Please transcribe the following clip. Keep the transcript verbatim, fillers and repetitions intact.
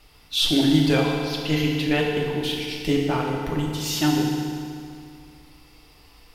Son leader spirituel est consulté par les politiciens de